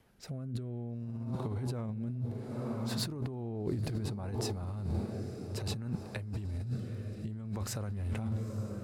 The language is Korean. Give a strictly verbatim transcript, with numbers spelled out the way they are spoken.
성완종 그 회장은 스스로도 인터뷰에서 말했지만 자신은 엠비맨, 이명박 사람이 아니라